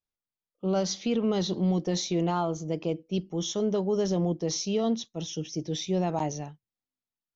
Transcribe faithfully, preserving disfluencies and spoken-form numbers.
Les firmes mutacionals d'aquest tipus són degudes a mutacions per substitució de base.